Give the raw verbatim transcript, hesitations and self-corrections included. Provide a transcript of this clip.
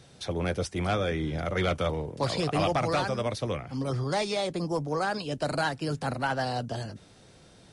Saloneta estimada i ha arribat al, pues sí, a la part volant, alta de Barcelona. Amb les orelles he vingut volant i aterrar aquí al terrar de, de,